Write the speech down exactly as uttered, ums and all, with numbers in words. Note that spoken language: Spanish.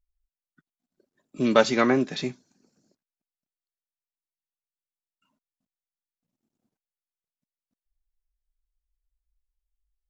Básicamente, sí.